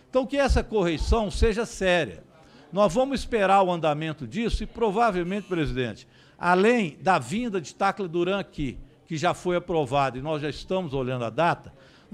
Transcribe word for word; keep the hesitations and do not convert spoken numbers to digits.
Então, que essa correção seja séria. Nós vamos esperar o andamento disso e, provavelmente, presidente, além da vinda de Tacla Duran aqui, que já foi aprovado e nós já estamos olhando a data,